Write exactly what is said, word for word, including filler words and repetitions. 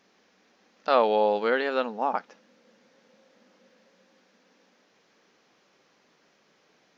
Oh, well, we already have that unlocked.